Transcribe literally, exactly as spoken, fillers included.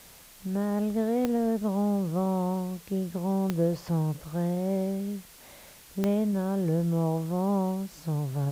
Malgré le grand vent qui gronde sans trêve, Léna le Morvan s'en va